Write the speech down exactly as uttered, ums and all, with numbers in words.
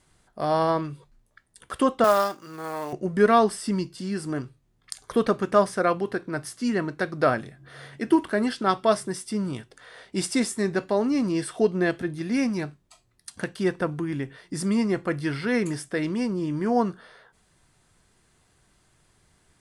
Кто-то убирал семитизмы, кто-то пытался работать над стилем и так далее. И тут, конечно, опасности нет. Естественные дополнения, исходные определения какие-то были, изменения падежей, местоимений, имен.